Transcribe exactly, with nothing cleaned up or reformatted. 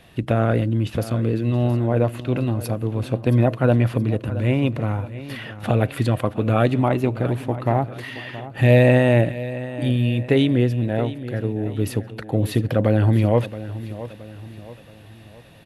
que tá em administração mesmo, não, não vai dar futuro não, sabe? Eu vou só terminar por causa da minha família também, para falar que fiz uma faculdade, mas eu quero focar é, em T I mesmo, né? Eu quero ver se eu consigo trabalhar em home office.